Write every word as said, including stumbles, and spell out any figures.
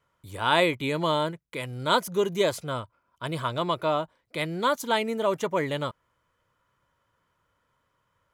ह्या ए.टी.एमांत केन्नाच गर्दी आसना आनी हांगां म्हाका केन्नाच लायनीन रावचें पडलें ना.